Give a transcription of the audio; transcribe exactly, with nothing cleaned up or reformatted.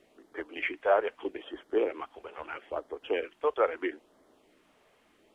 pubblicitaria, come si spera, ma come non è affatto certo, sarebbe il